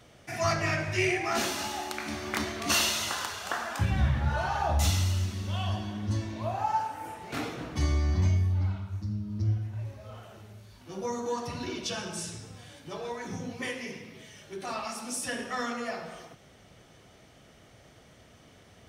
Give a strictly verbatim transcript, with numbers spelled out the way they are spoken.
For the demons. Don't worry about allegiance. Don't worry who many. Because as we said earlier,